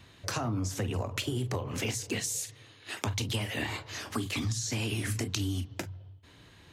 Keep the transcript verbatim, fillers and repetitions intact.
comes for your people, Viscus. But together, we can save the deep.